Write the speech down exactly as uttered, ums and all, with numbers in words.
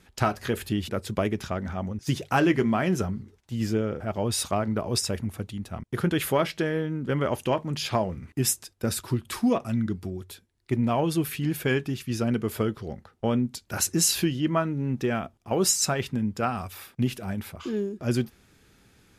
tatkräftig dazu beigetragen haben und sich alle gemeinsam diese herausragende Auszeichnung verdient haben. Ihr könnt euch vorstellen, wenn wir auf Dortmund schauen, ist das Kulturangebot genauso vielfältig wie seine Bevölkerung. Und das ist für jemanden, der auszeichnen darf, nicht einfach. Mhm. Also